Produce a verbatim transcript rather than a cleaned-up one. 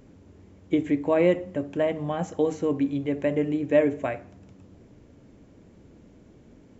If required, the plan must also be independently verified.